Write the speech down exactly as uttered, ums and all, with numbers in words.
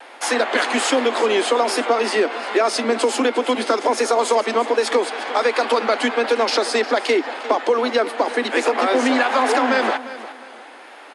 C'est la percussion de Cronier sur lancer parisien. Les Racing Men sont sous les poteaux du Stade français. Ça ressort rapidement pour Descos avec Antoine Batut maintenant chassé et plaqué par Paul Williams, par Felipe Contepomi. Il avance quand même.